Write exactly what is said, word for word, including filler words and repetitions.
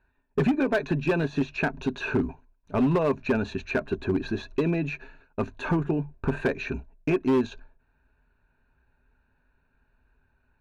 If you go back to Genesis chapter two, I love Genesis chapter two. It's this image of total perfection. It is